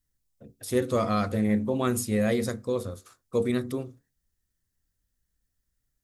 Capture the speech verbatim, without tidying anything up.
¿cierto? A, a tener como ansiedad y esas cosas. ¿Qué opinas tú?